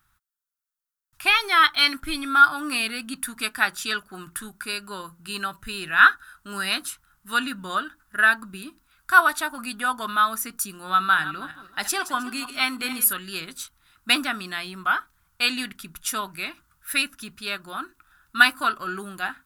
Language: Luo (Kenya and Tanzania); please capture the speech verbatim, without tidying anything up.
Kenya en piny ma ong'ere gi tuke kaachiel kuom tukego gin opira, ng'wech, volleyball, rugby, ka wachako gi jogo ma oseting'owa malo. Achiel kuomgi en Dennis Oliech, Benjamin Ayimba, Eliud Kipchoge, Faith Kipyegon, Michael Olunga